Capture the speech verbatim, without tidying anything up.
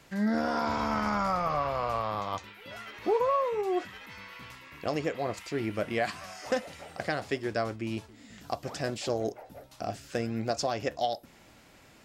Ah! Woohoo! It only hit one of three, but yeah. I kind of figured that would be a potential uh, thing. That's why I hit all...